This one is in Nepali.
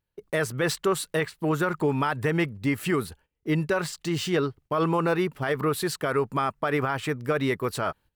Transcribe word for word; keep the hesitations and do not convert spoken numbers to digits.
एस्बेस्टोस एक्सपोजरको माध्यमिक डिफ्युज इन्टर्स्टिसियल पल्मोनरी फाइब्रोसिसका रूपमा परिभाषित गरिएको छ।